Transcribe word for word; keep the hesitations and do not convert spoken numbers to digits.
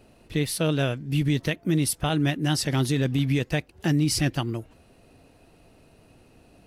Puis ça, la bibliothèque municipale, maintenant, c'est rendu la bibliothèque Annie Saint-Arnaud.